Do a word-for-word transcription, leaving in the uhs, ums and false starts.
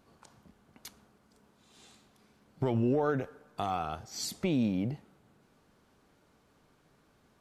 reward uh, speed